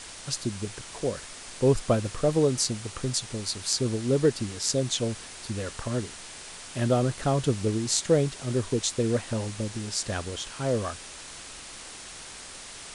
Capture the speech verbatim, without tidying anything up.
trusted with the court, both by the prevalence of the principles of civil liberty essential to their party, and on account of the restraint under which they were held by the established hierarchy.